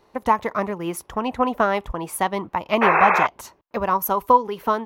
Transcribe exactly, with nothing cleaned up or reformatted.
of Doctor Underly's twenty twenty-five twenty-seven biennial budget. It would also fully fund